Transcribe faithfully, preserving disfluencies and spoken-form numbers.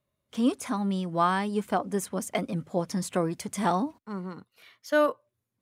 Can you tell me why you felt this was an important story to tell? hmm So,